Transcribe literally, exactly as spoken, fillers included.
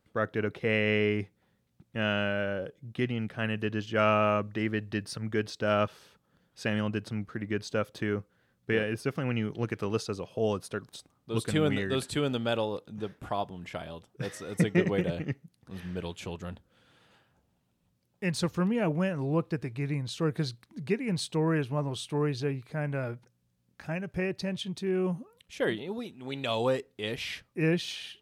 Brock did okay. Uh, Gideon kind of did his job. David did some good stuff. Samuel did some pretty good stuff too. But yeah, it's definitely when you look at the list as a whole, it starts those looking two in weird. The, those two in the middle, the problem child. That's that's a good way to those middle children. And so for me, I went and looked at the Gideon story because Gideon's story is one of those stories that you kind of kind of pay attention to. Sure, we we know it ish ish.